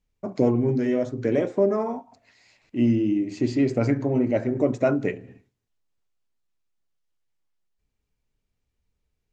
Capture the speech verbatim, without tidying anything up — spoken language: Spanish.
Todo el mundo lleva su teléfono y sí, sí, estás en comunicación constante.